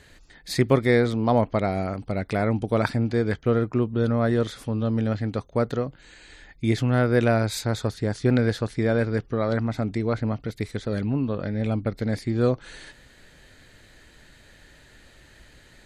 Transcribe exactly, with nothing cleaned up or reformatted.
Sí, porque es, vamos, para, para aclarar un poco a la gente, The Explorer Club de Nueva York se fundó en mil novecientos cuatro y es una de las asociaciones de sociedades de exploradores más antiguas y más prestigiosas del mundo. En él han pertenecido